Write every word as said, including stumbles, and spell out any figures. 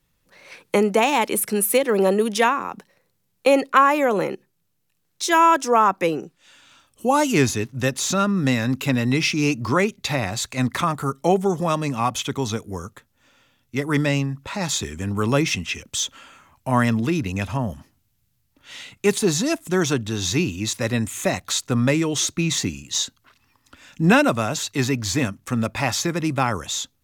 And Dad is considering a new job in Ireland. Jaw-dropping. Why is it that some men can initiate great tasks and conquer overwhelming obstacles at work, yet remain passive in relationships or in leading at home? It's as if there's a disease that infects the male species. None of us is exempt from the passivity virus.